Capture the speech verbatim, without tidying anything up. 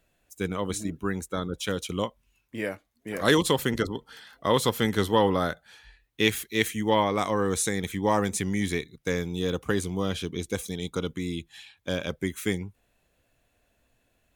then it obviously brings down the church a lot. Yeah, yeah. I also think as well, I also think as well, like if if you are, like Oro was saying, if you are into music, then yeah, the praise and worship is definitely going to be a, a big thing.